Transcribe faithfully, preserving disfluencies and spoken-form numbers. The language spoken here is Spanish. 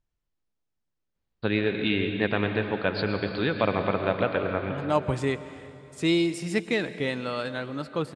salir y netamente enfocarse en lo que estudia para no perder la plata, Ah, realmente. no, pues sí. Sí, sí sé que, que en, lo- en algunos call